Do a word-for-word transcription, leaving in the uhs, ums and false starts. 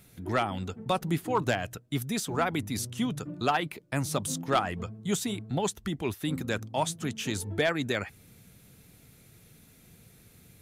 ground. But before that, if this rabbit is cute, like and subscribe. You see, most people think that ostriches bury their